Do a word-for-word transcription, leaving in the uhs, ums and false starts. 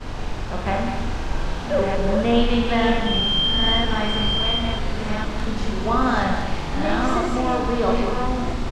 Okay? And naming them, analyzing when, one, now more real.